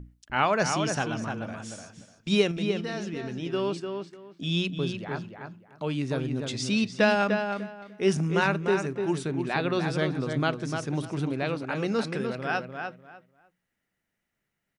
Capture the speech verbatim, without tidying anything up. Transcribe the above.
Ahora, Ahora sí, salamandras. salamandras. Bienvenidas, bienvenidos. bienvenidos y pues, y ya, pues ya, hoy es ya de nochecita, es, es martes, martes del curso de milagros. Ya saben que los martes hacemos curso de milagros, a menos que de verdad